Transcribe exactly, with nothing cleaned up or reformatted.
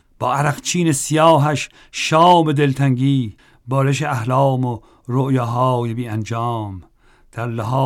با عرقچین سیاهش شام دلتنگی، بالش احلام و رؤیاهای بی انجام، در لحاظ